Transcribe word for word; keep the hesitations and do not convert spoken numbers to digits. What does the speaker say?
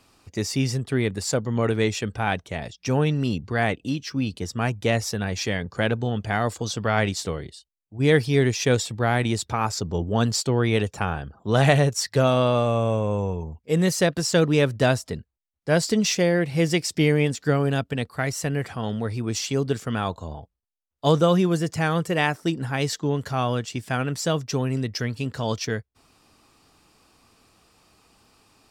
To season three of the Sober Motivation Podcast. Join me, Brad, each week as my guests and I share incredible and powerful sobriety stories. We are here to show sobriety is possible, one story at a time. Let's go. In this episode, we have Dustin. Dustin shared his experience growing up in a Christ-centered home where he was shielded from alcohol. Although he was a talented athlete in high school and college, he found himself joining the drinking culture